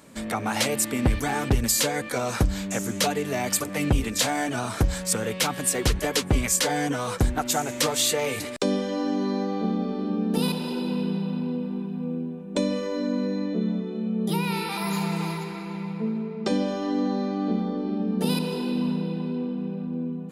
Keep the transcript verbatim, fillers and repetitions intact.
Got my head spinning round in a circle. Everybody lacks what they need internal, so they compensate with everything external. Not trying to throw shade.